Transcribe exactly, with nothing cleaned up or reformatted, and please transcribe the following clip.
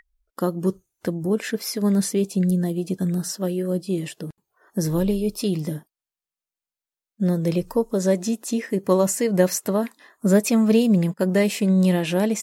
Как будто больше всего на свете ненавидит она свою одежду. Звали ее Тильда. Но далеко позади тихой полосы вдовства, за тем временем, когда еще не рожались